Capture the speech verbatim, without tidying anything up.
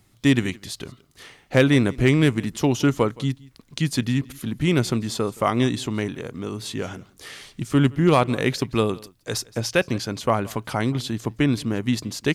Det er det vigtigste. Halvdelen af pengene vil de to søfolk give, give til de filippiner, som de sad fanget i Somalia med, siger han. Ifølge byretten er Ekstra Bladet erstatningsansvarlig for krænkelse i forbindelse med avisens